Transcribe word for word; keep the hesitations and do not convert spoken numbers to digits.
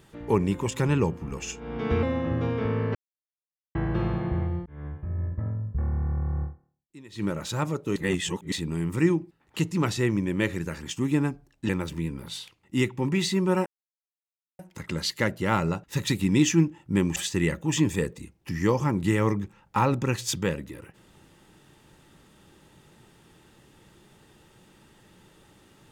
Ο Νίκος Κανελόπουλος. Είναι σήμερα Σάββατο, είκοσι Νοεμβρίου, και τι μας έμεινε μέχρι τα Χριστούγεννα, ένας μήνας. Η εκπομπή σήμερα, τα κλασικά και άλλα, θα ξεκινήσουν με μουστεριακού συνθέτη, του Johann Georg Albrechtsberger.